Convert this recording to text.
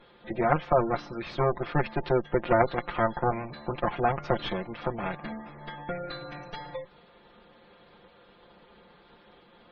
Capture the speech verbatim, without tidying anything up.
Im Idealfall lassen sich so befürchtete Begleiterkrankungen und auch Langzeitschäden vermeiden.